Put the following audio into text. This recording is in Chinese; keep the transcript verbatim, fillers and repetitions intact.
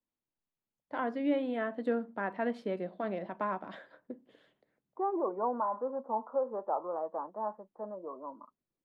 他儿子愿意啊，他就把他的鞋给换给他爸爸。这样有用吗？就是从科学角度来讲，这样是真的有用吗？